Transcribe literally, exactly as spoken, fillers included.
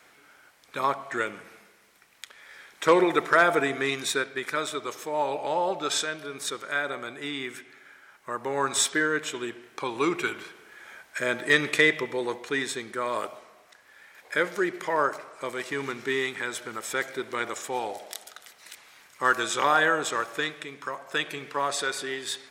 Doctrine. Total depravity means that because of the fall, all descendants of Adam and Eve are born spiritually polluted and incapable of pleasing God. Every part of a human being has been affected by the fall. Our desires, our thinking, thinking processes,